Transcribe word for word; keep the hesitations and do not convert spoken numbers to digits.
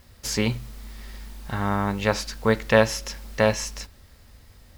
See, uh, just quick test, test.